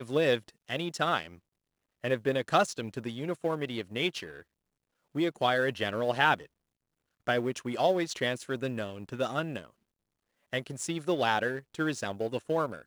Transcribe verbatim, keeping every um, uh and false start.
have lived any time and have been accustomed to the uniformity of nature, we acquire a general habit, by which we always transfer the known to the unknown, and conceive the latter to resemble the former.